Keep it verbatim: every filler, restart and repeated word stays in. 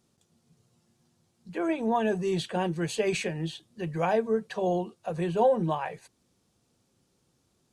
During one of these conversations, the driver told of his own life.